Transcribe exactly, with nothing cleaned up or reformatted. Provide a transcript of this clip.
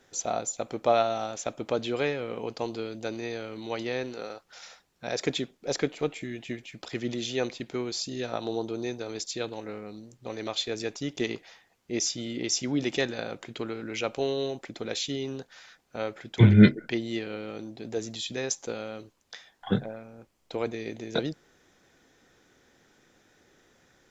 Ça, ça peut pas, ça peut pas durer euh, autant de- d'années euh, moyennes. euh. Est-ce que tu, est-ce que toi, tu, tu, tu privilégies un petit peu aussi à un moment donné d'investir dans le, dans les marchés asiatiques et, et si, et si oui, lesquels? Euh, Plutôt le, le Japon, plutôt la Chine, euh, plutôt les, les Mhm. pays euh, de- d'Asie du Sud-Est? Euh, euh, tu aurais des, des avis?